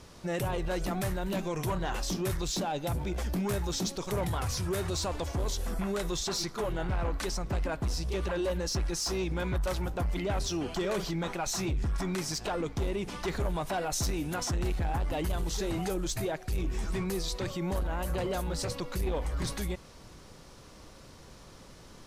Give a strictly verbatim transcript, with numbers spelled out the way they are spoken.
Νεράιδα για μένα μια γοργόνα. Σου έδωσα αγάπη, μου έδωσες το χρώμα. Σου έδωσα το φως, μου έδωσες εικόνα. Να ρωτιέσαι αν θα κρατήσει και τρελαίνεσαι κι εσύ. Με μετάς με τα φιλιά σου και όχι με κρασί. Θυμίζεις καλοκαίρι και χρώμα θάλασσι. Να σε είχα αγκαλιά μου σε ηλιόλουστη ακτή. Θυμίζεις το χειμώνα, αγκαλιά μέσα στο κρύο. Χριστούγεννα